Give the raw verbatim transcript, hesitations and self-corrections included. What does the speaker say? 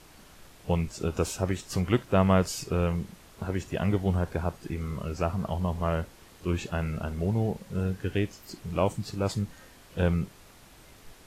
Und äh, das habe ich zum Glück damals, äh, habe ich die Angewohnheit gehabt, eben äh, Sachen auch nochmal durch ein, ein Mono-Gerät äh, laufen zu lassen. Ähm,